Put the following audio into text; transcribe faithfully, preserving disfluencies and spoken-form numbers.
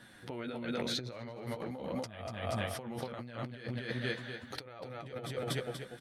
povedané proste zaujímavú formu, ktorá mňa bude, ktorá bude